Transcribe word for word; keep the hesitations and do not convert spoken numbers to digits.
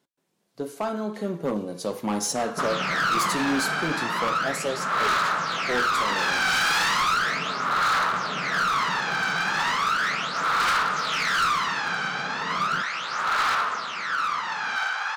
The final component of my setup is to use Putty for S S eight port tolerance.